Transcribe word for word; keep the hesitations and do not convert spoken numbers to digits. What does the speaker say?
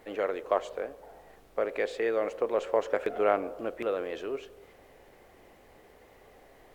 en Jordi Costa, perquè sé doncs, tot l'esforç que ha fet durant una pila de mesos